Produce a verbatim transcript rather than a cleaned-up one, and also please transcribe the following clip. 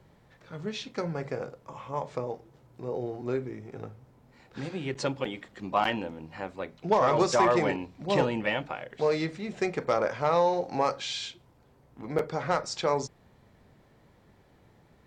I wish she'd go make a, a heartfelt little movie, you know. Maybe at some point you could combine them and have, like, well, Charles I was Darwin thinking, well, killing vampires. Well, if you think about it, how much, perhaps Charles